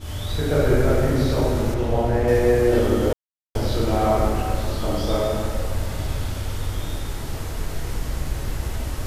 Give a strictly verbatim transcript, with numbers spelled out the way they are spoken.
C'est peut-être une sorte de tournée nationale, comme ça.